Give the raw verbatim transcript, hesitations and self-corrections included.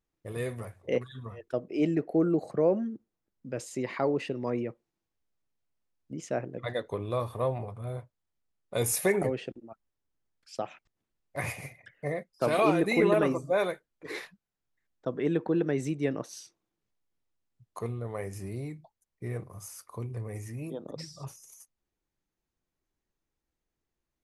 الإبرة آه، الإبرة. طب ايه اللي كله خرام بس يحوش المية؟ دي سهلة دي. حاجة كلها خرام ولا اسفنجة؟ يحوش المية، صح. طب ايه شقاوة اللي كل قديم ما أنا، خد يز... بالك. طب ايه اللي كل ما يزيد ينقص؟ كل ما يزيد ينقص، كل ما يزيد ينقص. ينقص.